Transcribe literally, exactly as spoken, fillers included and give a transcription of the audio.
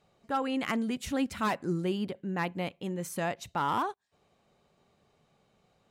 Go in and literally type lead magnet in the search bar.